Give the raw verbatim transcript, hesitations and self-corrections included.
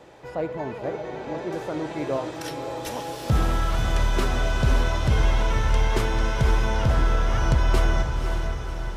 Cyclones, right? Mostly the Saluki dog.